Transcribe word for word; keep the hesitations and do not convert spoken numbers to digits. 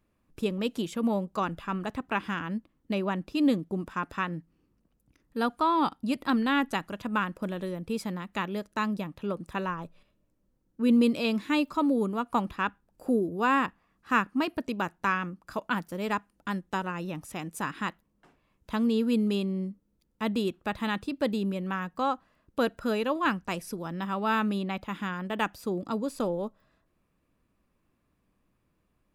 เพียงไม่กี่ชั่วโมงก่อนทำรัฐประหารในวันที่หนึ่งกุมภาพันธ์แล้วก็ยึดอำนาจจากรัฐบาลพลเรือนที่ชนะการเลือกตั้งอย่างถล่มทลายวินมินเองให้ข้อมูลว่ากองทัพขู่ว่าหากไม่ปฏิบัติตามเขาอาจจะได้รับอันตรายอย่างแสนสาหัสทั้งนี้วินมินอดีตประธานาธิบดีเมียนมาก็เปิดเผยระหว่างไต่สวนนะคะว่ามีนายทหารระดับสูงอาวุโส